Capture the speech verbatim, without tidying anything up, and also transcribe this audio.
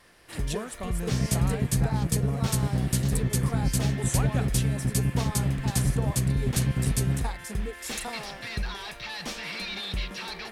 Work on this side back of the line. Democrats almost want a chance to define past start the A P T and tax and mix time.